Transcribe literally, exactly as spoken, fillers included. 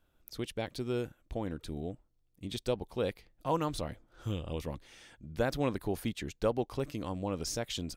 switch back to the pointer tool. You just double click. Oh, no, I'm sorry. I was wrong. That's one of the cool features. Double clicking on one of the sections